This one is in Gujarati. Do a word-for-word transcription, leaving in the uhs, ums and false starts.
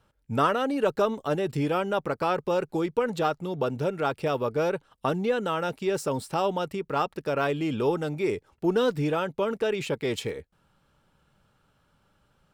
નાણાંની રકમ અને ધિરાણના પ્રકાર પર કોઈપણ જાતનું બંધન રાખ્યા વગર અન્ય નાણાકીય સંસ્થાઓમાંથી પ્રાપ્ત કરાયેલી લોન અંગે પુનઃધિરાણ પણ કરી શકે છે.